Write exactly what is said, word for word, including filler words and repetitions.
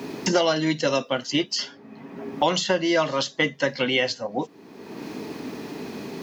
de la lluita de partits, on seria el respecte que li és degut?